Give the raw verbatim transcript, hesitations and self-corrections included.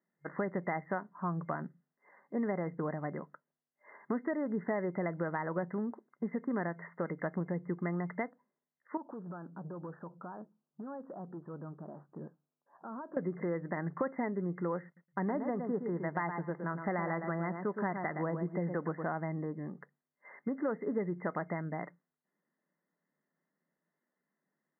Folytatása hangban. Én Veres Dóra vagyok. Most a régi felvételekből válogatunk, és a kimaradt sztorikat mutatjuk meg nektek, fókuszban a dobosokkal, nyolc epizódon keresztül. A hatodik részben Kocsándi Miklós, a negyvenkét éve változatlan felállásban játszó Carthago együttes dobosa a vendégünk. Miklós igazi csapatember.